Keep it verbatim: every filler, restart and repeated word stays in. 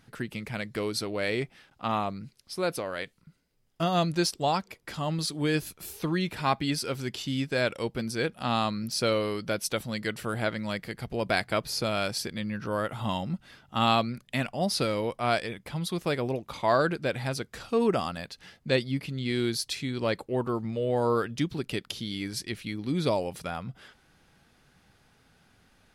creaking kind of goes away. Um, so that's all right. Um, this lock comes with three copies of the key that opens it. Um, so that's definitely good for having like a couple of backups uh, sitting in your drawer at home. Um, and also, uh, it comes with like a little card that has a code on it that you can use to like order more duplicate keys if you lose all of them.